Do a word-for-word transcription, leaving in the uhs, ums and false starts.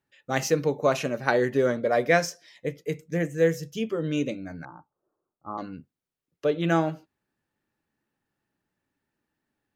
my simple question of how you're doing, but I guess it, it there's there's a deeper meaning than that. Um, but you know,